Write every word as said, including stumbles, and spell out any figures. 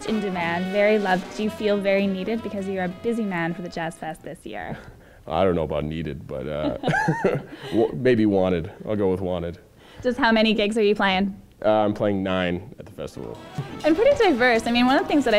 In demand, very loved. Do you feel very needed because you're a busy man for the Jazz Fest this year? I don't know about needed, but uh, maybe wanted. I'll go with wanted. Just how many gigs are you playing? Uh, I'm playing nine at the festival. And pretty diverse. I mean, one of the things that I